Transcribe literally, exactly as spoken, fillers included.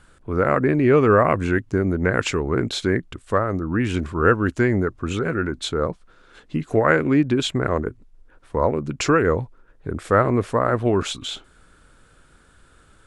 without any other object than the natural instinct to find the reason for everything that presented itself, he quietly dismounted, followed the trail, and found the five horses.